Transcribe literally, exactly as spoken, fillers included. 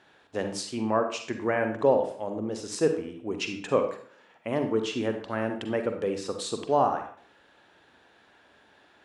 Thence he marched to Grand Gulf on the Mississippi, which he took, and which he had planned to make a base of supply.